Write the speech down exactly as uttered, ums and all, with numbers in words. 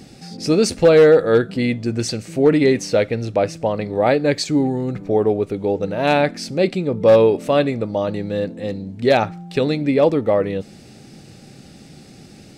So this player, Urki, did this in forty-eight seconds by spawning right next to a ruined portal with a golden axe, making a boat, finding the monument, and yeah, killing the Elder Guardian.